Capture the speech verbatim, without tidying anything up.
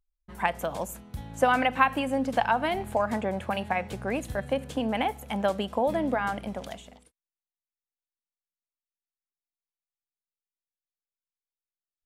pretzels. So I'm going to pop these into the oven, four hundred twenty-five degrees for fifteen minutes, and they'll be golden brown and delicious.